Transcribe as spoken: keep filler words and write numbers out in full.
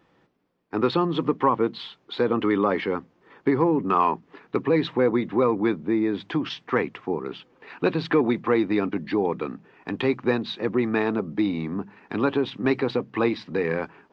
And the sons of the prophets said unto Elisha, Behold now, the place where we dwell with thee is too strait for us. Let us go, we pray thee, unto Jordan, and take thence every man a beam, and let us make us a place there,